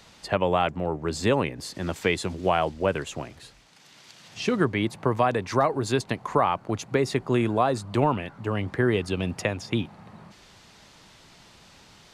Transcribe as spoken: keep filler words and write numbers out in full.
have allowed more resilience in the face of wild weather swings. Sugar beets provide a drought-resistant crop which basically lies dormant during periods of intense heat.